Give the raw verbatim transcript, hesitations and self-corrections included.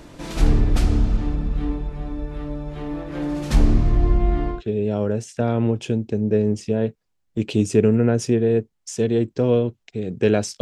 Que ahora está mucho en tendencia y, y que hicieron una serie, serie y todo que de las